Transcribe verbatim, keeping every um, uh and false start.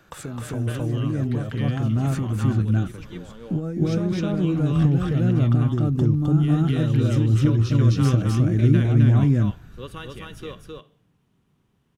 فوريا لإطلاق النار في لبنان، ويشار إلى أنه خلال انعقاد القمة أجرى وزير الخارجية الإسرائيلي المعين